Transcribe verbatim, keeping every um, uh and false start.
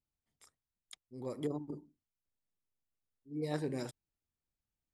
Enggak, jam, iya sudah.